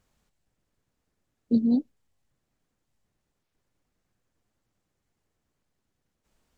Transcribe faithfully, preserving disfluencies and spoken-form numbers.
Ừ hứ.